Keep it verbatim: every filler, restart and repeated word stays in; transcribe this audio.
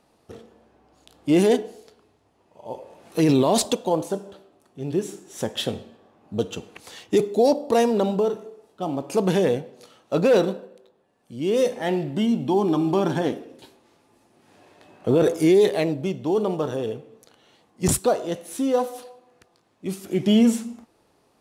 ये है a last concept in this section बच्चों। ये को प्राइम नंबर का मतलब है अगर ए एंड बी दो नंबर है, अगर ए एंड बी दो नंबर है, इसका H C F if it is